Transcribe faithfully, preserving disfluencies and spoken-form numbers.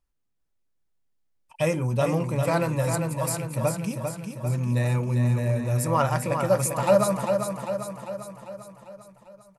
حلو، ده ممكن فعلا نعزمه في قصر الكبابجي ون ون نعزمه على اكله كده. بس تعالى بقى تعالى بقى تعالى بقى تعالى بقى